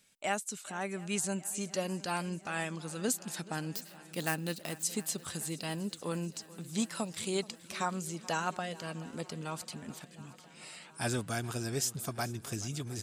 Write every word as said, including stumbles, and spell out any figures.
Erste Frage, wie sind Sie denn dann beim Reservistenverband gelandet als Vizepräsident und wie konkret kamen Sie dabei dann mit dem Laufteam in Verbindung? Also beim Reservistenverband im Präsidium